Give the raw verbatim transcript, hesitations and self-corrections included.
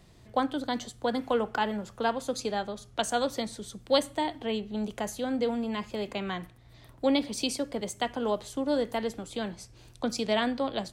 cuántos ganchos pueden colocar en los clavos oxidados basados en su supuesta reivindicación de un linaje de caimán, un ejercicio que destaca lo absurdo de tales nociones, considerando las